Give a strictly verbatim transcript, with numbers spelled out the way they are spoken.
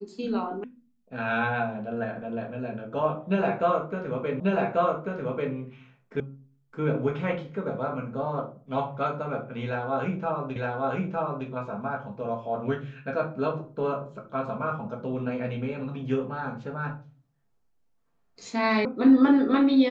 ขี้ร้อนอ่านั่นแหละนั่นแหละนั่นแหละแล้วก็นั่นแหละก็ก็ถือว่าเป็นนั่นแหละก็ก็ถือว่าเป็นคือแบบวุ้ยแค่คิดก็แบบว่ามันก็เนาะก็ก็แบบอันนี้แล้วว่าเฮ้ยถ้าเราดึงแล้วว่าเฮ้ยถ้าเราดึงความสามารถของตัวละครวุ้ยแล้วก็แล้วตัวความสามารถของการ์ตูนในอนิเมะมันก็มีเยอะมากใช่ไหมใช่มันมันมันมีเยอะ